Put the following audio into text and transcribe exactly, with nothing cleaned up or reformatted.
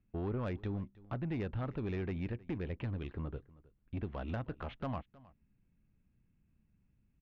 ഓരോ ഐറ്റവും അതിന്റെ യഥാർത്ഥ വിലയുടെ ഇരട്ടി വിലയ്ക്കാണ് വിൽക്കുന്നത്. ഇത് വല്ലാത്ത കഷ്ടമാണ്.